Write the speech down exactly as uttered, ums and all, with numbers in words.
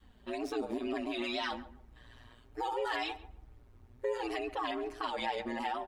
หนังสือพิมพ์มันทีหรือยังเพราะไหมเรื่องนั้นกลายเป็นข่าวใหญ่ไปแล้ว